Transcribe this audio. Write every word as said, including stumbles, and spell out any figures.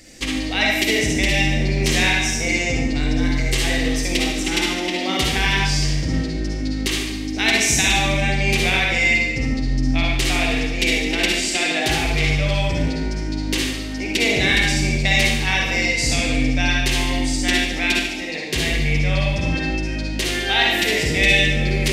Life is good, that's it. I'm not entitled to my time or my past. Nice out, let me rock it. I'm proud of being nice, I have it all. You can ask, you can't have it, so you back home, snack wrapped in a blanket all. Life is good.